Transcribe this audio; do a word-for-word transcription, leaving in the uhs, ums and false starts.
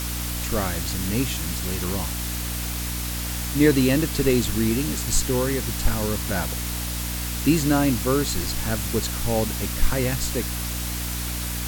tribes, and nations later on. Near the end of today's reading is the story of the Tower of Babel. These nine verses have what's called a chiastic